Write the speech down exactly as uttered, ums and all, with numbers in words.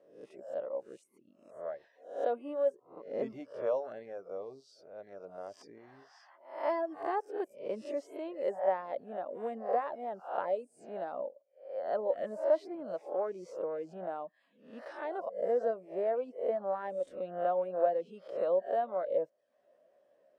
that are overseas. Right. So he was... Did he kill any of those? Any of the Nazis? And that's what's interesting is that, you know, when Batman fights, you know, and especially in the forties stories, you know, you kind of, there's a very thin line between knowing whether he killed them or if